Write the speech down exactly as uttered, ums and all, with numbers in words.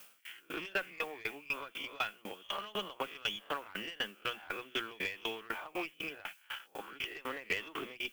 금 같은 경우 외국인과 기관, 뭐 천억은 넘어지만 이천억 안 되는 그런 자금들로 매도를 하고 있습니다. 어, 그렇기 때문에 매도 금액이